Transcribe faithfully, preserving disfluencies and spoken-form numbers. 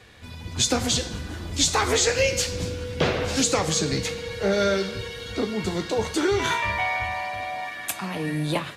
De staf is er, de staf is er niet. De staf is er niet. Uh, dan moeten we toch terug. Ah, ja.